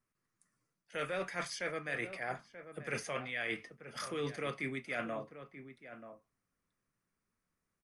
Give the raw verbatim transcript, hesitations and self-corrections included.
Rhyfel Cartref America, Y Brythoniaid, Y Chwyldro Diwydiannol.